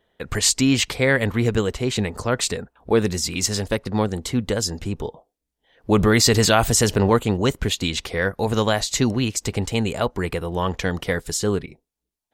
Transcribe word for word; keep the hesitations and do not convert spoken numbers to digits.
at Prestige Care and Rehabilitation in Clarkston, where the disease has infected more than two dozen people. Woodbury said his office has been working with Prestige Care over the last two weeks to contain the outbreak at the long-term care facility.